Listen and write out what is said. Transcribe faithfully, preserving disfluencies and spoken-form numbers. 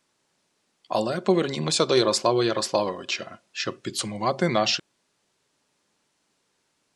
Але повернімося до Ярослава Ярославовича, щоб підсумувати наш